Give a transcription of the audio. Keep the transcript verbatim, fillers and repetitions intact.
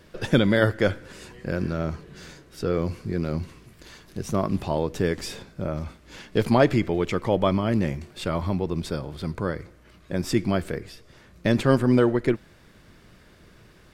in America. And uh, so, you know, it's not in politics. Uh, if my people, which are called by my name, shall humble themselves and pray and seek my face and turn from their wicked